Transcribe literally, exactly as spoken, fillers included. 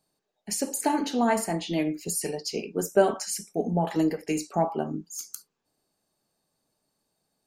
A substantial ice engineering facility was built to support modelling of these problems.